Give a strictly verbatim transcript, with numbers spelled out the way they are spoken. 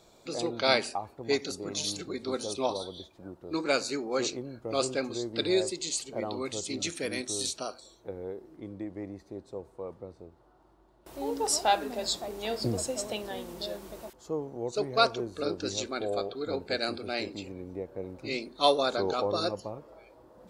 locais feitas por distribuidores nossos. No Brasil, hoje, nós temos treze distribuidores em diferentes estados. Quantas fábricas de pneus vocês têm na Índia? São quatro plantas de manufatura operando na Índia. Em Aurangabad,